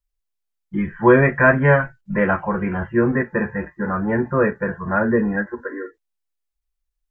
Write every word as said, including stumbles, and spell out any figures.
y fue becaria de la Coordinación de Perfeccionamiento de Personal de Nivel Superior.